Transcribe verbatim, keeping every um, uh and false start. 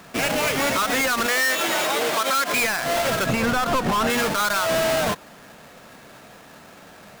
अभी हमने पता किया है, तहसीलदार तो पानी नहीं उतारा।